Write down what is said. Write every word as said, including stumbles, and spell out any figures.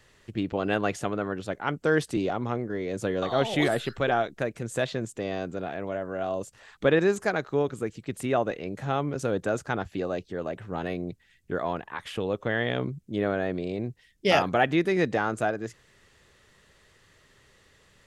people, and then like some of them are just like, I'm thirsty, I'm hungry, and so you're like, oh, oh shoot, I should put out like concession stands and, and whatever else. But it is kind of cool because like you could see all the income, so it does kind of feel like you're like running your own actual aquarium, you know what I mean? Yeah. Um, but I do think the downside of this